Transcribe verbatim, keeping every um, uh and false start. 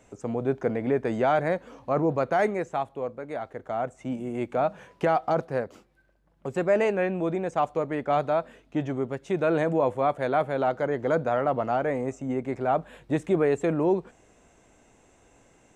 संबोधित करने के लिए तैयार हैं और वो बताएंगे साफ तौर पर कि आखिरकार सी ए ए का क्या अर्थ है। उससे पहले नरेंद्र मोदी ने साफ तौर पे ये कहा था कि जो विपक्षी दल हैं वो अफवाह फैला फैला कर एक गलत धारणा बना रहे हैं सी ए ए के खिलाफ, जिसकी वजह से लोग